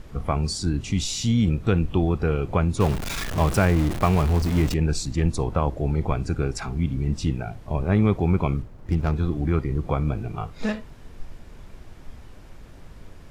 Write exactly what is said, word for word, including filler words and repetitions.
的方式去吸引更多的观众哦，在傍晚或是夜间的时间走到国美馆这个场域里面进来哦。那因为国美馆平常就是五六点就关门了嘛，对。